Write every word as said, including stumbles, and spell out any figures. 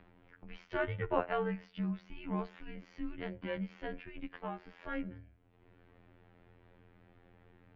We studied about Alex Josie, Rosalind Sood, and Dennis Sentry in the class assignment.